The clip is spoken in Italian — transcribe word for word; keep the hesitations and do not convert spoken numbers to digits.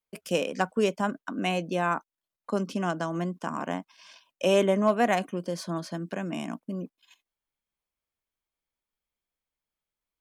che la cui età media continua ad aumentare e le nuove reclute sono sempre meno, quindi